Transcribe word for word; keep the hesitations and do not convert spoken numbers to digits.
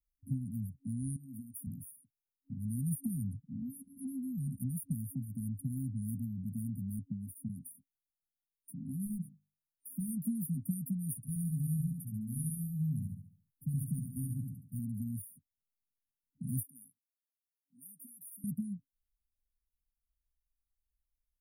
part of all virtues. Now understand, all cases began to move and began to make more sense. Well, scientists are taking this part of it and taking it out of us. Listen, like it simple.